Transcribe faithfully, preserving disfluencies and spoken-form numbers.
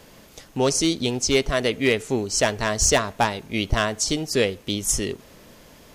摩西迎接他的岳父，向他下拜，与他亲嘴，彼此